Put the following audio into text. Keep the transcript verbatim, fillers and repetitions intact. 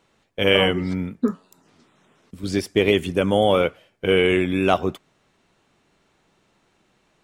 Euh, ah oui. Vous espérez évidemment euh, euh, la retrouver.